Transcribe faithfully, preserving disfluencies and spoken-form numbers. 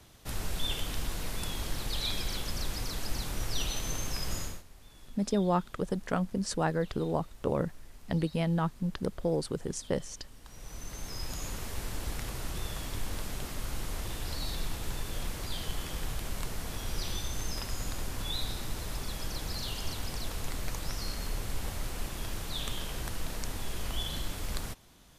Mitya walked with a drunken swagger to the locked door and began knocking to the poles with his fist.